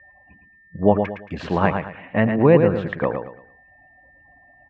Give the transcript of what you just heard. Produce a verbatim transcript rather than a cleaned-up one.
What is life and where does it go?